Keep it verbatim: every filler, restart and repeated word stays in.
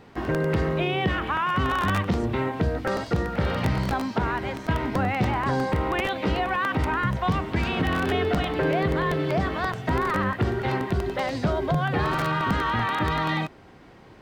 in our hearts. Somebody somewhere will hear our cries for freedom if we never, never stop. There's no more lies.